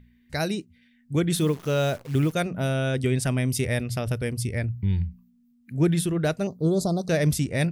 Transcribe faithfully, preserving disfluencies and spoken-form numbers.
kali gue disuruh ke dulu kan uh, join sama M C N, salah satu M C N. Hmm. Gue disuruh datang lu sana ke M C N,